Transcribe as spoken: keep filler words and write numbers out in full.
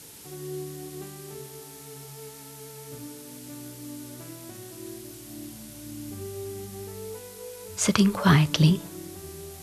Sitting quietly